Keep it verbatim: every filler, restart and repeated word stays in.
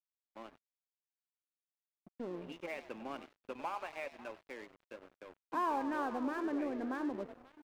money. Hmm. He had the money. The mama had to know Terry was selling dope. Oh, no, the mama knew, and the mama was